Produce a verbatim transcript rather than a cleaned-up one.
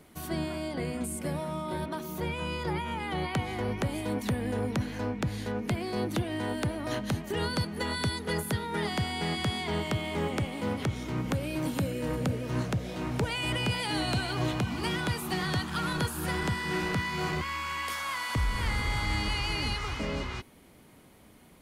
Feelings go on my feelings. Been through, been through, through the darkness and rain. With you, with you, now it's not all the same.